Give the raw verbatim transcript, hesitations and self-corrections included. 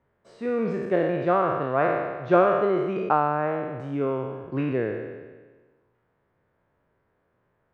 assumes it's going to be Jonathan, right? Jonathan is the ideal leader.